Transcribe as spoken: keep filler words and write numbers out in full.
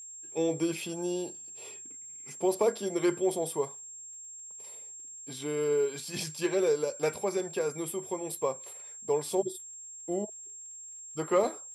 On définit... Je pense pas qu'il y ait une réponse en soi. Je, je, je dirais la, la- la troisième case, ne se prononce pas. Dans le sens où... De quoi?